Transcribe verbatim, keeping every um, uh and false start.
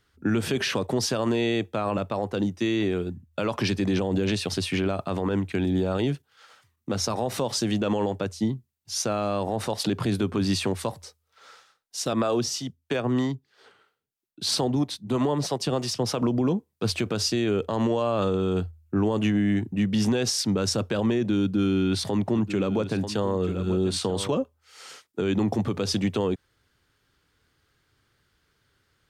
le fait que je sois concerné par la parentalité, euh, alors que j'étais déjà engagé sur ces sujets-là avant même que Lily arrive, bah, ça renforce évidemment l'empathie, ça renforce les prises de position fortes. Ça m'a aussi permis, sans doute, de moins me sentir indispensable au boulot, parce que passer euh, un mois euh, loin du, du business, bah, ça permet de, de se rendre compte que la boîte, elle tient euh, sans soi, euh, et donc qu'on peut passer du temps avec